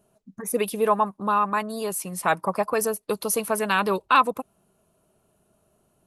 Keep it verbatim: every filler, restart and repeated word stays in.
Percebi que virou uma, uma mania, assim, sabe? Qualquer coisa, eu tô sem fazer nada, eu, ah, vou